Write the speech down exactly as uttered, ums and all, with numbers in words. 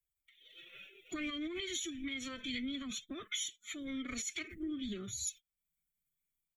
Quan el món era sotmès a la tirania dels pocs, fou un rescat gloriós.